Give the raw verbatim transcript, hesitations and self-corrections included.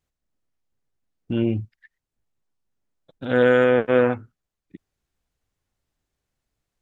مم. آه